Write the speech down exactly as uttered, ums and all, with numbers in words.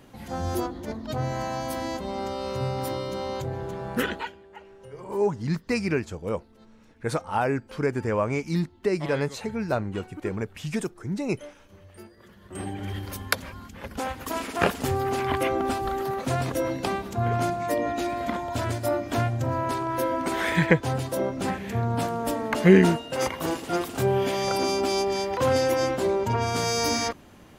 쭉 일대기를 적어요. 그래서 알프레드 대왕의 일대기라는 책을 남겼기 때문에 비교적 굉장히